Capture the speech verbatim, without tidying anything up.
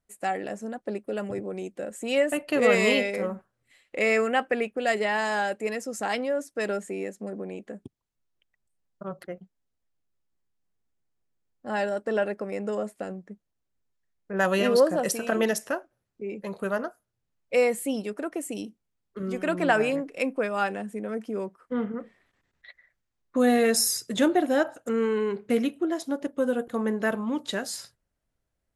Starla, es una película muy bonita. Sí es Ay, qué eh, bonito. eh, una película ya tiene sus años, pero sí es muy bonita. Ok, La verdad te la recomiendo bastante. la voy ¿Y a vos buscar. ¿Esta también así? está Sí. en Cuevana? Eh, sí, yo creo que sí. Yo creo que Mm, la vi en, vale. en Cuevana, si no me equivoco. Ujú. Pues yo en verdad, mm, películas no te puedo recomendar muchas